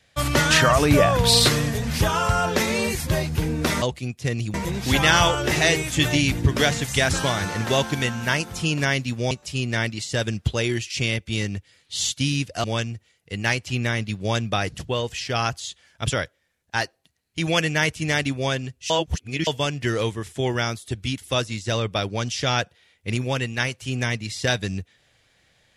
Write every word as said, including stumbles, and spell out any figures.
Charlie Epps. Elkington. He, we now head to the Progressive guest line and welcome in nineteen ninety-one nineteen ninety-seven Players Champion Steve Elkington. Won in nineteen ninety-one by twelve shots. I'm sorry. At, he won in nineteen ninety-one, twelve under over four rounds to beat Fuzzy Zoeller by one shot. And he won in nineteen ninety-seven